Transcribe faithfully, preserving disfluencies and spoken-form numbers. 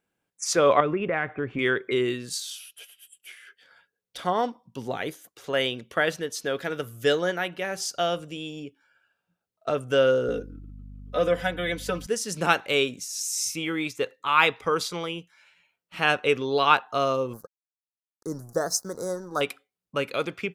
So our lead actor here is Tom Blythe playing President Snow, kind of the villain, I guess, of the of the other Hunger Games films. This is not a series that I personally have a lot of investment in, like like other people